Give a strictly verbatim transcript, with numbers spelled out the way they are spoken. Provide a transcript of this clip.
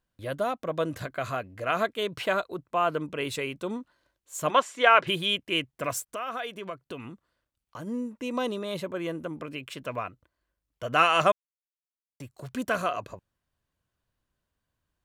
यदा प्रबन्धकः ग्राहकेभ्यः उत्पादं प्रेषयितुं समस्याभिः ते त्रस्ताः इति वक्तुम् अन्तिमनिमेषपर्यन्तं प्रतीक्षितवान् तदा अहम् अतिकुपितः अभवम्।